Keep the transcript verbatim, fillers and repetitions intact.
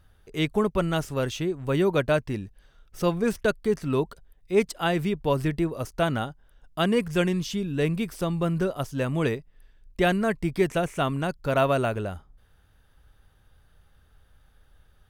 एकोणपन्नास वर्षे वयोगटातील सव्हीस टक्केच लोक एचआयव्ही पॉझिटिव्ह असताना, अनेक जणींशी लैंगिक संबंध असल्यामुळे त्यांना टीकेचा सामना करावा लागला.